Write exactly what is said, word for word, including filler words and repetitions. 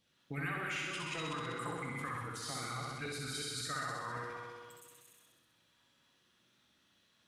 Whenever she took over the cooking from her son-in-law business in Scarborough,